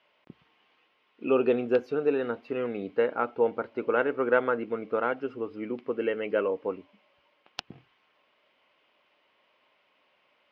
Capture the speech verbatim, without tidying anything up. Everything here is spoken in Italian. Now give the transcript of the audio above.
L'Organizzazione delle Nazioni Unite attua un particolare programma di monitoraggio sullo sviluppo delle megalopoli.